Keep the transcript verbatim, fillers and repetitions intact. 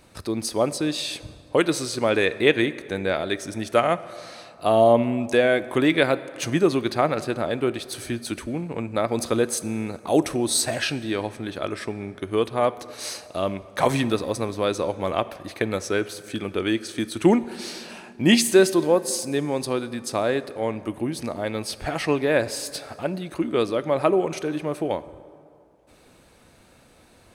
achtundzwanzig. Heute ist es mal der Erik, denn der Alex ist nicht da. Ähm, der Kollege hat schon wieder so getan, als hätte er eindeutig zu viel zu tun, und nach unserer letzten Auto-Session, die ihr hoffentlich alle schon gehört habt, ähm, kaufe ich ihm das ausnahmsweise auch mal ab. Ich kenne das selbst, viel unterwegs, viel zu tun. Nichtsdestotrotz nehmen wir uns heute die Zeit und begrüßen einen Special Guest. Andi Krüger, sag mal Hallo und stell dich mal vor.